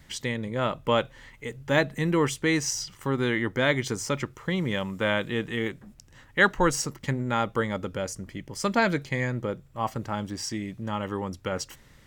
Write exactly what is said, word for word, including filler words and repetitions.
standing up. But it, that indoor space for the your baggage is such a premium that it, it airports cannot bring out the best in people. Sometimes it can, but oftentimes you see not everyone's best